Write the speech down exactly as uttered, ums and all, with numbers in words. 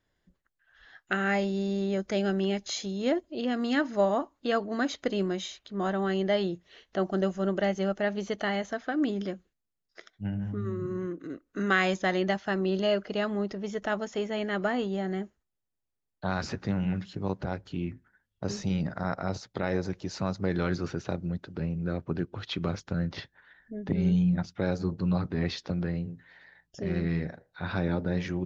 Aí eu tenho a minha tia e a minha avó e algumas primas que moram ainda aí. Então, quando eu vou no Brasil é para visitar essa família. Hum, Hum, mas além da família, eu queria muito visitar vocês aí na Bahia, né? ah, você tem muito que voltar aqui. Assim, Uhum, a- as praias aqui são as melhores, você sabe muito bem, dá pra poder curtir bastante. uhum, Tem as praias do, do Nordeste também, sim. é, Arraial da Ajuda.